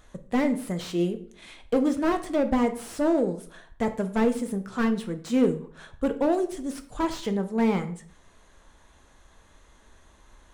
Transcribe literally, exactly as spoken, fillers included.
Then, says she, it was not to their bad souls that the vices and crimes were due, but only to this question of land.